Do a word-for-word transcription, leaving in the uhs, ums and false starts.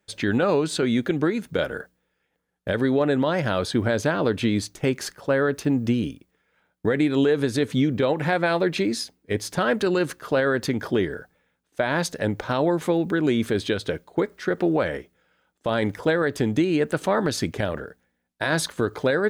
your nose so you can breathe better. Everyone in my house who has allergies takes Claritin D. Ready to live as if you don't have allergies? It's time to live Claritin Clear. Fast and powerful relief is just a quick trip away. Find Claritin D at the pharmacy counter. Ask for Claritin